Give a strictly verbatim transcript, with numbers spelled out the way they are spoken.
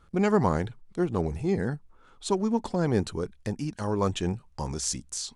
But never mind, there's no one here, so we will climb into it and eat our luncheon on the seats.